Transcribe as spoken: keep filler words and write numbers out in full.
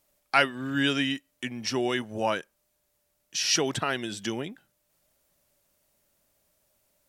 I really enjoy what Showtime is doing.